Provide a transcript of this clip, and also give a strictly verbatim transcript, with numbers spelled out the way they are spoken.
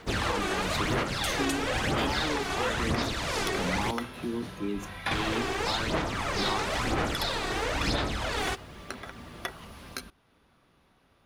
The molecule is a